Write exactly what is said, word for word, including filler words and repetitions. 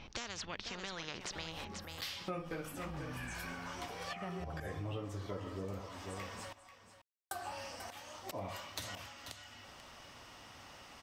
That is what humiliates me. Stąd też, stąd też. Okej, okay, możemy coś robić, dobra, dobra. O.